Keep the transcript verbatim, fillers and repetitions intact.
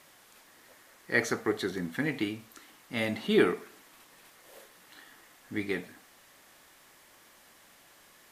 x approaches infinity, and here we get